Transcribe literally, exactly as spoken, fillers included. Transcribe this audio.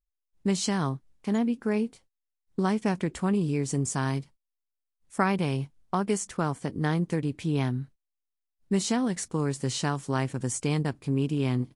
Michelle, can I be great? Life after twenty years inside. Friday, August twelfth at nine thirty p m Michelle explores the shelf life of a stand-up comedian